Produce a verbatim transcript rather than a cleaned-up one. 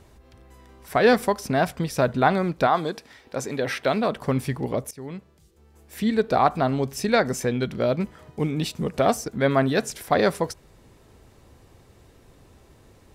Firefox nervt mich seit langem damit, dass in der Standardkonfiguration viele Daten an Mozilla gesendet werden und nicht nur das, wenn man jetzt Firefox